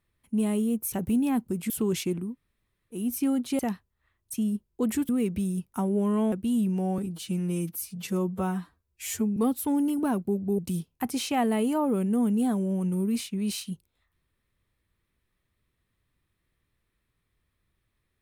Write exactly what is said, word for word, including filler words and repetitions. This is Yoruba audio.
ní ayé tàbí ní àpèjúsọ òṣèlú, èyí tí ó jẹ́ tà ti ojútùú ẹ̀bi àwòrán tàbí ìmọ̀ ìjìnlẹ̀ tìjọba. Ṣùgbọ́n tún nígbà gbogbo dì, a ti ṣe àlàyé ọ̀rọ̀ náà ní àwọn ọ̀nà oríṣiríṣi.